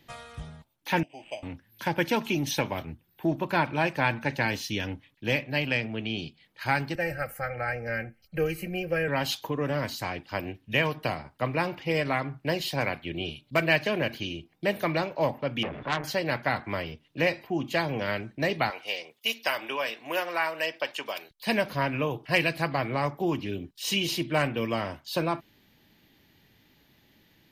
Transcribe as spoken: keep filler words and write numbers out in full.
ท่านผู้ฟังข้าพเจ้ากิ่งสวรรค์ผู้ประกาศรายการกระจายเสียงและในแรงมื้อนี้ท่านจะได้รับฟังรายงานโดยที่มีไวรัสโคโรนาสายพันธุ์เดลต้ากำลังแพร่ลามในสหรัฐอยู่นี่บรรดาเจ้าหน้าที่แม้นกำลังออกระเบียบการใส่หน้ากากใหม่และผู้จ้างงานในบางแห่งติดตามด้วยเมืองลาวในปัจจุบันธนาคารโลกให้รัฐบาลลาวกู้ยืมสี่สิบล้านดอลลาร์สำหรับ